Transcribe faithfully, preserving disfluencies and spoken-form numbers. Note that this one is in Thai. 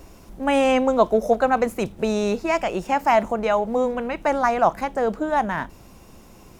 เมย์มึงกับกูคบกันมาเป็นสิบปีเฮี้ยกับอีกแค่แฟนคนเดียวมึงมันไม่เป็นไรหรอกแค่เจอเพื่อนอะ